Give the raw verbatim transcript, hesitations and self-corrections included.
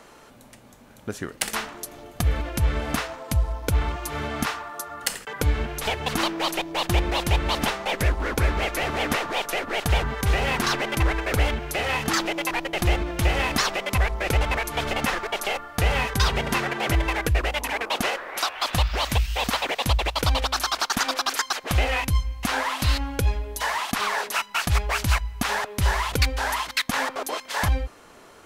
Let's hear it.